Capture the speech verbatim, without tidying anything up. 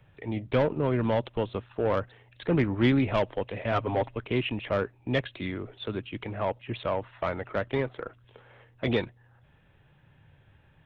and you don't know your multiples of four, it's going to be really helpful to have a multiplication chart next to you so that you can help yourself find the correct answer. Again,